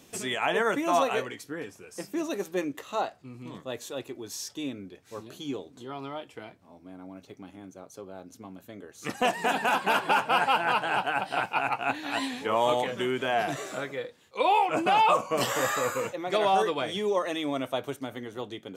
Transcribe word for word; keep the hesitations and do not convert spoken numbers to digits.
See, I never thought like I it, would experience this. It feels like it's been cut, mm-hmm. like like it was skinned or yeah. peeled. You're on the right track. Oh man, I want to take my hands out so bad and smell my fingers. Don't okay. do that. Okay. Oh no! Am I Go all hurt the way. You or anyone if I push my fingers real deep into